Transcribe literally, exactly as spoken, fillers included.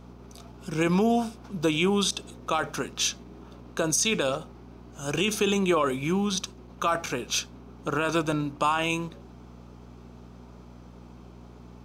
Remove the used cartridge. Consider refilling your used cartridge rather than buying